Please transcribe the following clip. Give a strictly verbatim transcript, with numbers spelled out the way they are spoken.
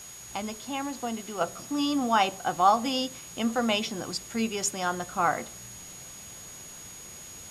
and the camera is going to do a clean wipe of all the information that was previously on the card.